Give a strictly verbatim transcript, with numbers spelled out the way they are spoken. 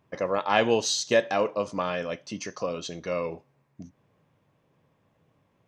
Like around, I will get out of my like teacher clothes and go